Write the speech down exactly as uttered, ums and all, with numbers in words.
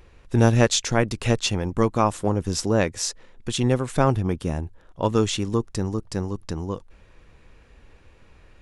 The nuthatch tried to catch him and broke off one of his legs, but she never found him again, although she looked and looked and looked and looked.